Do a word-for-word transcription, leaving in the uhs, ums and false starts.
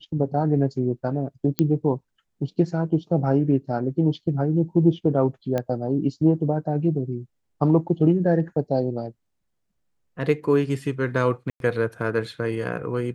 उसको बता देना चाहिए था ना, क्योंकि देखो उसके साथ उसका भाई भी था, लेकिन उसके भाई ने खुद उस पर डाउट किया था भाई, इसलिए तो बात आगे बढ़ी। हम लोग को थोड़ी ना डायरेक्ट पता है ये बात। अरे कोई किसी पे डाउट नहीं कर रहा था आदर्श भाई यार, वही